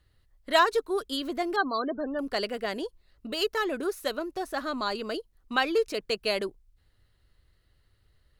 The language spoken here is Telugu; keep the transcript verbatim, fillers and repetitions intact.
రాజుకు ఈ విధంగా మౌనభంగం కలగగానే బేతాళుడు శవంతో సహా మాయమై మళ్ళీ చెట్టెక్కాడు.